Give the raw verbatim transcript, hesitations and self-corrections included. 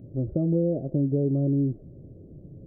From somewhere, I think Jay Money